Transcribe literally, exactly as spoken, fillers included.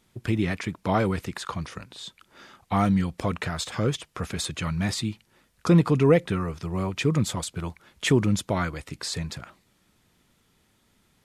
Pediatric Bioethics Conference. I'm your podcast host, Professor John Massey, Clinical Director of the Royal Children's Hospital Children's Bioethics Centre.